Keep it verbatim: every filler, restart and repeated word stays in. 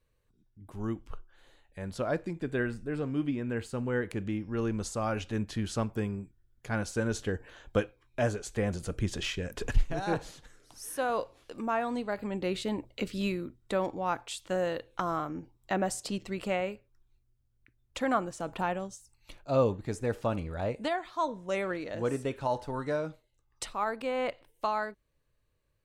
group. And so I think that there's there's a movie in there somewhere. It could be really massaged into something kind of sinister, but as it stands, it's a piece of shit. So my only recommendation, if you don't watch the um, M S T three K, turn on the subtitles. Oh, because they're funny, right? They're hilarious. What did they call Torgo? Target Far